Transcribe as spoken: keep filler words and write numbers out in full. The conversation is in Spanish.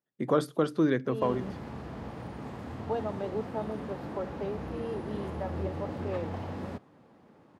¿Y cuál es cuál es tu director Y favorito? bueno, me gusta mucho Scorsese y también porque